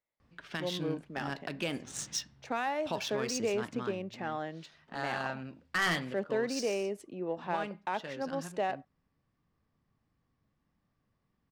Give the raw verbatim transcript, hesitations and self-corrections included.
fashion uh, against Try the thirty days like to mine, gain challenge now. Um, and for thirty days, you will have actionable steps.